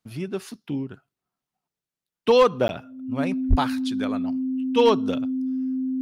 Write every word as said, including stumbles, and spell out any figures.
vida futura. Toda, não é em parte dela não, toda